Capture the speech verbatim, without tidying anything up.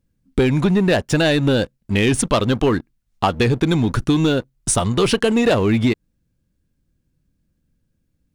പെൺകുഞ്ഞിന്റെ അച്ഛനായെന്ന് nurse പറഞ്ഞപ്പോൾ അദ്ദേഹത്തിന്റെ മുഖത്തൂന്ന് സന്തോഷക്കണ്ണീരാ ഒഴുകിയെ.